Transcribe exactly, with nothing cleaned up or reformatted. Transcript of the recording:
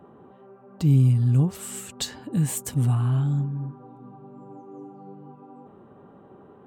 Die Luft ist warm.